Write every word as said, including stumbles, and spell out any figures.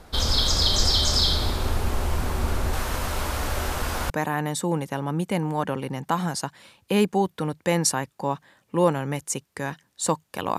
Peräinen suunnitelma, miten muodollinen tahansa, ei puuttunut pensaikkoa, luonnonmetsikköä, sokkeloa.